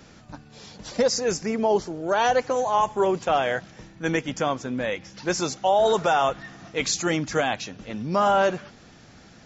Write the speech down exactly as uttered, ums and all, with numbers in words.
This is the most radical off-road tire that Mickey Thompson makes. This is all about extreme traction in mud,